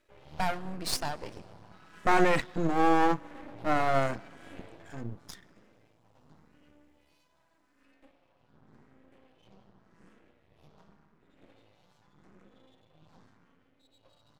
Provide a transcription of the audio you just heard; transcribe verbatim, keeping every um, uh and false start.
برامون بیشتر بگید. بله، ما